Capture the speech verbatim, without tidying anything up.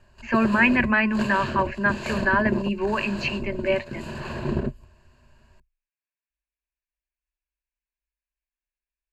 soll meiner Meinung nach auf nationalem Niveau entschieden werden.